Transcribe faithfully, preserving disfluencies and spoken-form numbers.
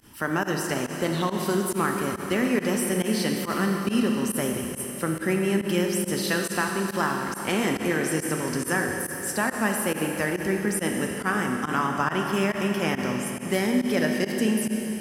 For Mother's Day, then Whole Foods Market. They're your destination for unbeatable savings. From premium gifts to show-stopping flowers and irresistible desserts. Start by saving thirty-three percent with Prime on all body care and candles. Then get a fifteen